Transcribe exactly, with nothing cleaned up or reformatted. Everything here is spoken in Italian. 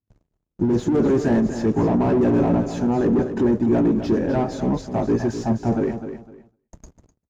Le sue presenze con la maglia della nazionale di atletica leggera sono state sessantatré.